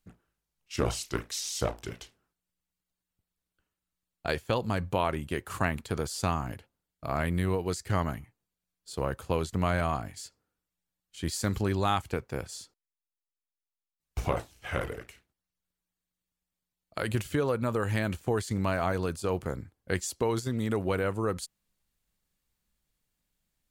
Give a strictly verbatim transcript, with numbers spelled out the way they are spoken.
Just accept it. I felt my body get cranked to the side. I knew it was coming, so I closed my eyes. She simply laughed at this. Pathetic. I could feel another hand forcing my eyelids open, exposing me to whatever obs-